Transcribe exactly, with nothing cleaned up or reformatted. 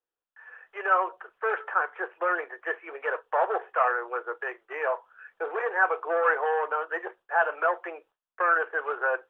You know, the first time just learning to just even get a bubble started was a big deal. Because we didn't have a glory hole. No, they just had a melting furnace. It was a